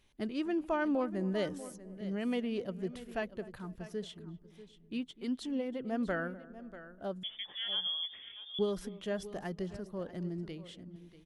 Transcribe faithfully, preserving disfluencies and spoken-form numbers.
And even far more than this, in remedy of the defective composition, each interrelated member of will suggest the identical emendation.